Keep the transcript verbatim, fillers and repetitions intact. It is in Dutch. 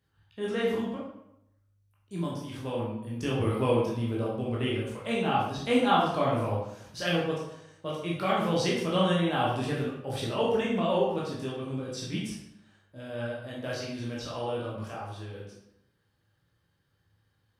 in het leven roepen. Iemand die gewoon in Tilburg woont en die we dan bombarderen voor één avond. Dus één avond carnaval. Dat is eigenlijk wat, wat in carnaval zit, maar dan in één avond. Dus je hebt een officiële opening, maar ook wat ze in Tilburg noemen het subiet. Uh, en daar zingen ze met z'n allen, dan begraven ze het